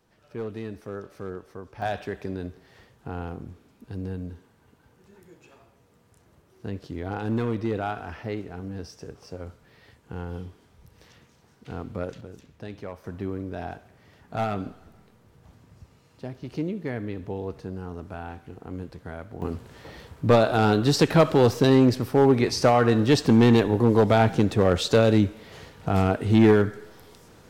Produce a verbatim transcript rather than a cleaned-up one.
filled in for, for, for Patrick, and then um, and then. You did a good job. Thank you. I, I know he did. I, I hate. I missed it. So, uh, uh, but but thank y'all for doing that. Um, Jackie, can you grab me a bulletin out of the back? I meant to grab one. But uh, just a couple of things before we get started. In just a minute, we're going to go back into our study uh, here.